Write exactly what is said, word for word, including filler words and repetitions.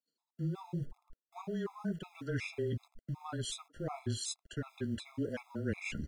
No, when we arrived under their shade, my surprise turned into admiration.